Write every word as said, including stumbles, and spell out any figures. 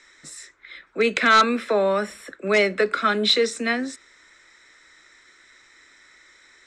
We come forth with the consciousness